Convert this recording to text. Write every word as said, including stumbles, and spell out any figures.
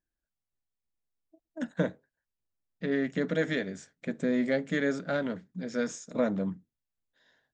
Eh, ¿qué prefieres? ¿Que te digan que eres... Ah, no, esa es random.